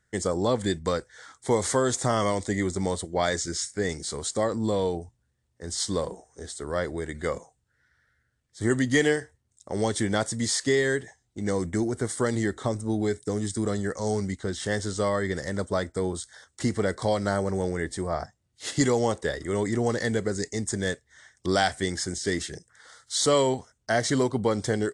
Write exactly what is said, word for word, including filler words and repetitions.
I loved it, but for a first time, I don't think it was the most wisest thing. So start low and slow. It's the right way to go. So you're a beginner. I want you not to be scared. You know, do it with a friend who you're comfortable with. Don't just do it on your own, because chances are you're going to end up like those people that call nine one one when they're too high. You don't want that. You don't, you don't want to end up as an internet laughing sensation. So ask your local bartender,